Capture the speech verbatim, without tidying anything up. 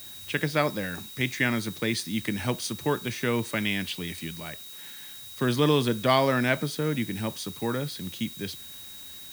Check us out there. Patreon is a place that you can help support the show financially if you'd like. For as little as a dollar an episode, you can help support us and keep this